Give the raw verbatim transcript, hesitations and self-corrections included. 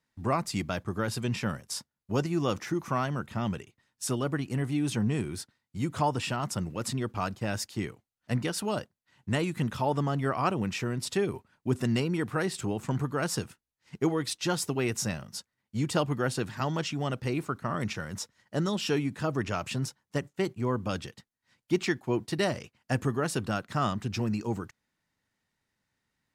Brought to you by Progressive Insurance. Whether you love true crime or comedy, celebrity interviews or news, you call the shots on what's in your podcast queue. And guess what? Now you can call them on your auto insurance too with the Name Your Price tool from Progressive. It works just the way it sounds. You tell Progressive how much you want to pay for car insurance, and they'll show you coverage options that fit your budget. Get your quote today at progressive dot com to join the over